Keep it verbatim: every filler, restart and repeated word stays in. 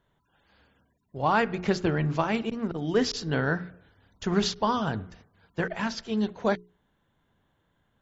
Why? Because they're inviting the listener to respond. They're asking a question.